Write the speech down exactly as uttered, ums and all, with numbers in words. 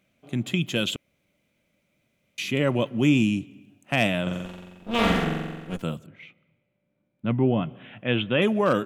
can teach us to share what we have with others. Number one, as they work